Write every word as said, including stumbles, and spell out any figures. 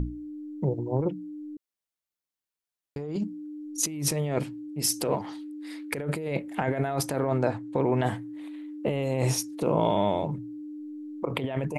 Amor. Ok. Sí, señor. Esto. Creo que ha ganado esta ronda por una. Esto. Porque ya me tengo